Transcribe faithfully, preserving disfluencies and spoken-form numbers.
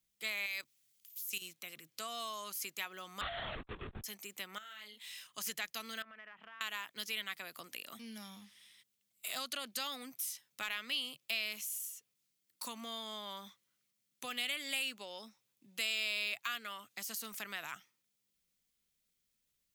que si te gritó, si te habló mal, sentiste mal, o si está actuando de una manera rara, no tiene nada que ver contigo. No. Otro don't para mí es como poner el label de, ah, no, eso es su enfermedad.